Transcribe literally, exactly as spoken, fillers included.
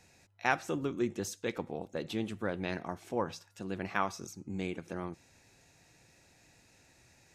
Absolutely despicable that gingerbread men are forced to live in houses made of their own.